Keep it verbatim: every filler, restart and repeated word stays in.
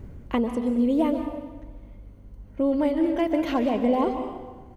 อ่านหนังสือพิมพ์นี้หรือยังรู้ไหมเรื่องใกล้เป็นข่าวใหญ่ไปแล้ว